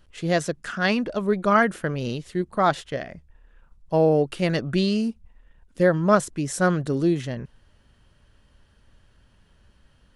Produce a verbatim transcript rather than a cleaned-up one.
She has a kind of regard for me through Crossjay. Oh, can it be? There must be some delusion.